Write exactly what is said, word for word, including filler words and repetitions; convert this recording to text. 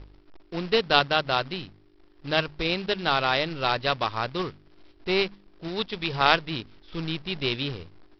उं'दे दादा दादी नरपेंद्र नारायण राजा बहादुर ते कूच बिहार दी सुनीति देवी हे।